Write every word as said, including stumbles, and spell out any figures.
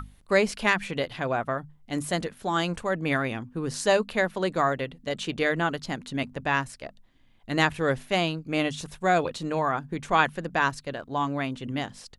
Grace captured it, however, and sent it flying toward Miriam, who was so carefully guarded that she dared not attempt to make the basket, and after a feint managed to throw it to Nora, who tried for the basket at long range and missed.